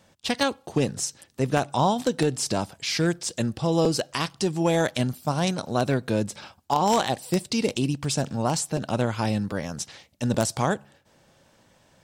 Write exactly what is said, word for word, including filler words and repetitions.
Check out Quince. They've got all the good stuff, shirts and polos, activewear, and fine leather goods, all at fifty to eighty percent less than other high-end brands. And the best part?